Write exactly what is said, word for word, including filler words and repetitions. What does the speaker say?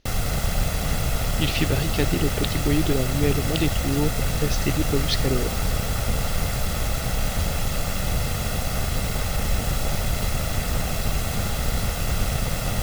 Il fit barricader le petit boyau de la ruelle Mondétour, resté libre jusqu'alors.